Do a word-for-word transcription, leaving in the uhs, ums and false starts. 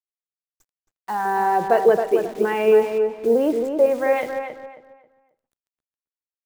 Uh, but let's see, my least favorite